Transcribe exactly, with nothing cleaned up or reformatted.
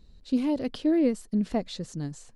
She had a curious infectiousness.